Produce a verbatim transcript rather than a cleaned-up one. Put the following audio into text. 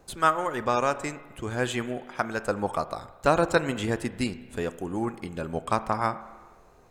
اسمعوا عبارات تهاجم حملة المقاطعة. تارة من جهة الدين فيقولون إن المقاطعة